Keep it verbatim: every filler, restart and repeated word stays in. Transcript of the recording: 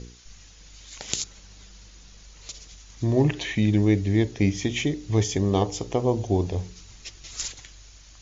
мультфильмы две тысячи восемнадцатого года